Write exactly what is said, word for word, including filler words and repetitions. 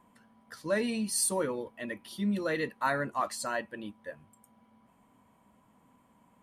Clayey soil and accumulated iron oxide beneath them.